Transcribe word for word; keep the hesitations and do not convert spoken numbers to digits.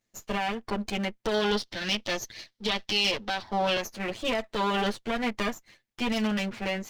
astral contiene todos los planetas, ya que bajo la astrología todos los planetas tienen una influencia